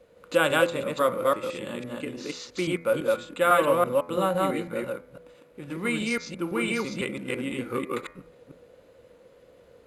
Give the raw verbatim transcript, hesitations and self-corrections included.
Daddy, I take my brother fishing and get this speedboat that's going on the bloody river. If the wheels, the wheels can get you hooked.